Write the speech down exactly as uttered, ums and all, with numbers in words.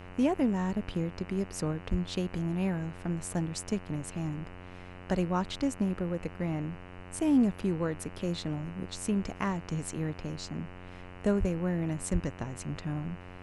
The other lad appeared to be absorbed in shaping an arrow from the slender stick in his hand, but he watched his neighbor with a grin, saying a few words occasionally which seemed to add to his irritation, though they were in a sympathizing tone.